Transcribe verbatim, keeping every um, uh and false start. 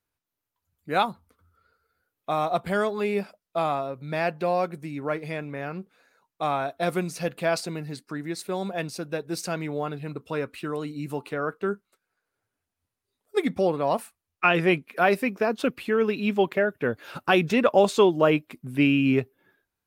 Yeah. Uh, apparently, uh, Mad Dog, the right-hand man, uh, Evans had cast him in his previous film and said that this time he wanted him to play a purely evil character. I think he pulled it off. I think I think that's a purely evil character. I did also like the